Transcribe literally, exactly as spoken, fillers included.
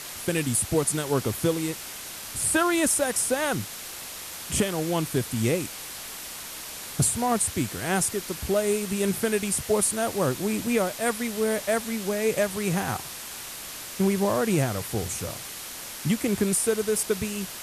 Xfinity Sports Network affiliate, Sirius X M, channel one fifty-eight. A smart speaker. Ask it to play the Xfinity Sports Network. We we are everywhere, every way, every how. And we've already had a full show. You can consider this to be